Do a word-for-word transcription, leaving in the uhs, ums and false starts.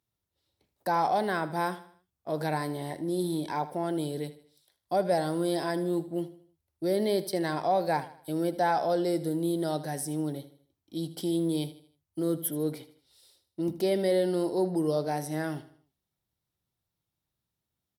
Ka ọ na-aba ọgaranya n'ihi akwa ọ na-ere, ọ bịara nwee anyaukwu wee na-eche na ọ ga-enweta ọlaedo niile ọgazi nwere ike inye n'otu oge, nke mere na o gburu ọgazi ahụ.